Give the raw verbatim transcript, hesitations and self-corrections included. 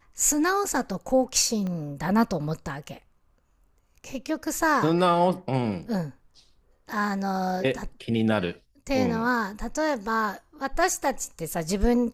素直さと好奇心だなと思ったわけ。結局さ、素直、うん。うん。あの、え、気になる。っていうのは、うん、例えば私たちってさ、自分